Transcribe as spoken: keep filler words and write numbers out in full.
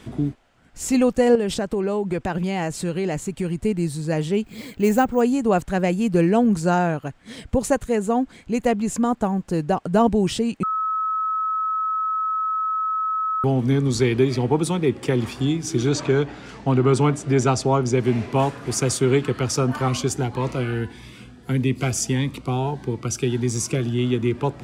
Si l'hôtel Château-Laugue parvient à assurer la sécurité des usagers, les employés doivent travailler de longues heures. Pour cette raison, l'établissement tente d'embaucher une... Ils vont venir nous aider. Ils n'ont pas besoin d'être qualifiés. C'est juste qu'on a besoin de se désasseoir vis-à-vis d'une porte pour s'assurer que personne ne franchisse la porte à un, un des patients qui part pour, parce qu'il y a des escaliers, il y a des portes.